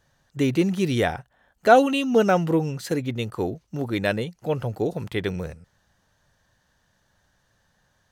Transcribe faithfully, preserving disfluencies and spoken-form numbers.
दैदेनगिरिया गावनि मोनामब्रुं सोरगिदिंखौ मुगैनानै गन्थंखौ हमथेदोंमोन।